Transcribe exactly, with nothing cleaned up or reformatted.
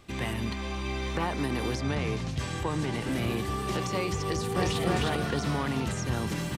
Bend. That minute was made for Minute Maid. The taste is fresh and ripe as morning itself.